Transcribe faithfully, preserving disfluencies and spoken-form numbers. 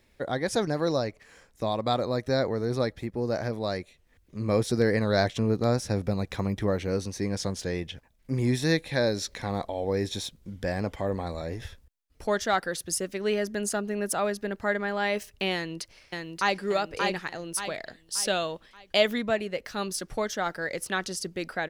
I guess I've never like thought about it like that, where there's like people that have like most of their interaction with us have been like coming to our shows and seeing us on stage. Music has kind of always just been a part of my life. Porch Rocker specifically has been something that's always been a part of my life, and and I grew up in I, Highland Square, I, I, so everybody that comes to Porch Rocker, it's not just a big crowd